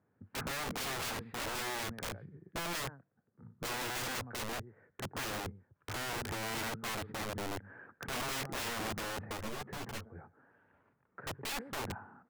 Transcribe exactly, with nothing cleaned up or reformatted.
그때입니다.